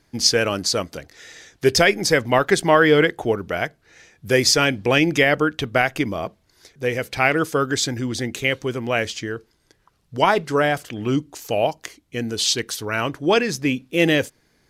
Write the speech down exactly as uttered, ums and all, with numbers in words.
set on something. The Titans have Marcus Mariota at quarterback. They signed Blaine Gabbert to back him up. They have Tyler Ferguson, who was in camp with him last year. Why draft Luke Falk in the sixth round? What is the N F